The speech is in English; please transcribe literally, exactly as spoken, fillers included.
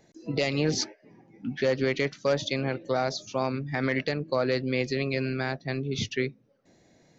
Daniels graduated first in her class from Hamilton College, majoring in math and history.